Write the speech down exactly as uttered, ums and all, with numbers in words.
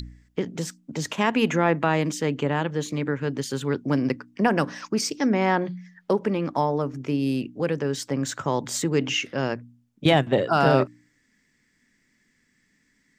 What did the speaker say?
It, does does Cabby drive by and say, "Get out of this neighborhood"? This is where when the no no we see a man opening all of the what are those things called sewage? Uh, yeah, the, uh, the